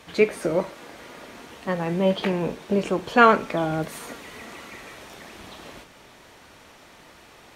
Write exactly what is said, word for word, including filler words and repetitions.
jigsaw and I'm making little plant guards.